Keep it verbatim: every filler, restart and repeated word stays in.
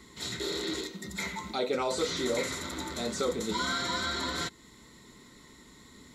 I can also shield, and so can he.